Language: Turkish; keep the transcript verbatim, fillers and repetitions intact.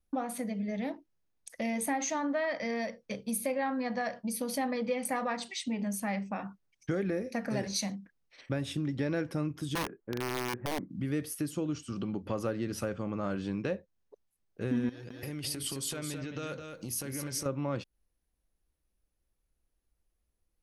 bahsedebilirim. Ee, sen şu anda e, e, Instagram ya da bir sosyal medya hesabı açmış mıydın sayfa Şöyle takılar e, için? ben şimdi genel tanıtıcı e, hem bir web sitesi oluşturdum bu pazar yeri sayfamın haricinde. Hı E, hı. Hem işte sosyal medyada Instagram hesabımı